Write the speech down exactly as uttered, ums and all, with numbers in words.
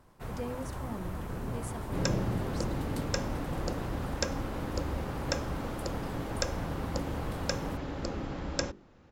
The day was warm. They suffered first.